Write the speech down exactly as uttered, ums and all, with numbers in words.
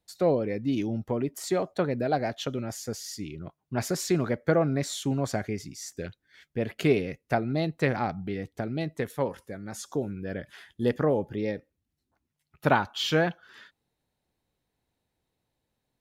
Storia di un poliziotto che dà la caccia ad un assassino. Un assassino che però nessuno sa che esiste, perché è talmente abile, è talmente forte a nascondere le proprie tracce